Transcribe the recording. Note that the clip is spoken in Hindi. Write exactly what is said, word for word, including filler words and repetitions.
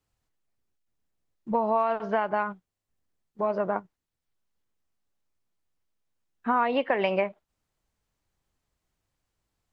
बहुत ज्यादा। बहुत ज्यादा। हाँ, ये कर लेंगे।